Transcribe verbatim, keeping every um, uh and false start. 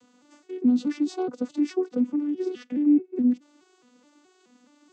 Immer so viel sagt auf den Schultern von Riesenstäben.